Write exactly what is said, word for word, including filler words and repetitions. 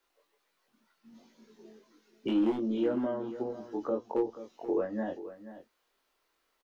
Iyi niyo mpamvu mvuga ko ku banya